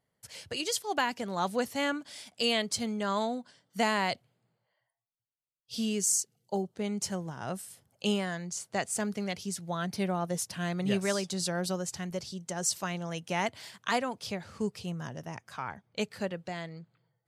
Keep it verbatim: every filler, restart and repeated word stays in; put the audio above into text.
But you just fall back in love with him, and to know that he's open to love, and that's something that he's wanted all this time, and yes. he really deserves all this time that he does finally get. I don't care who came out of that car. It could have been